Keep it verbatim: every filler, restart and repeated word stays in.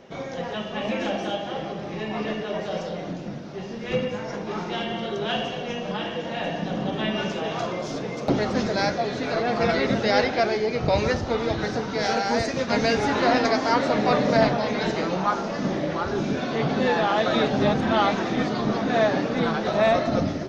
Operation चलाया था, उसी की तैयारी कर रही है कि कांग्रेस को भी ऑपरेशन किया जा रहा है। एमएलसी जो है लगातार संपर्क में है कांग्रेस के। देखिए आज यात्रा है